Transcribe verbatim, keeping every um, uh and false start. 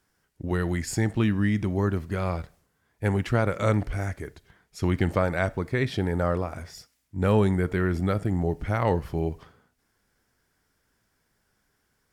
where we simply read the Word of God and we try to unpack it so we can find application in our lives, knowing that there is nothing more powerful